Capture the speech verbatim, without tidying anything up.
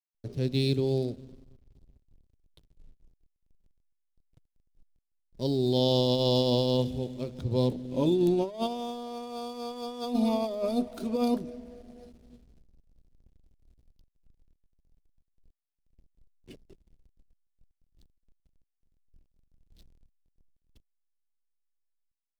اعتدلوا الله أكبر الله أكبر